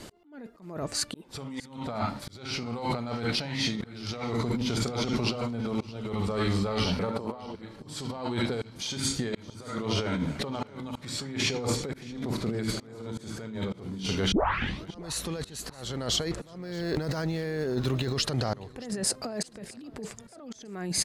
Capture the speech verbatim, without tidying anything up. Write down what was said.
Marek Komorowski. Co minuta, w zeszłym roku, a nawet częściej wyjeżdżały ochotnicze straże pożarne do różnego rodzaju zdarzeń. Ratowały, usuwały te wszystkie zagrożenia. To na pewno wpisuje się o S P Filipów, który jest w krajowym systemie ratowniczego. Mamy stulecie straży naszej. Mamy nadanie drugiego sztandaru. Prezes O S P Filipów Karol Szymański.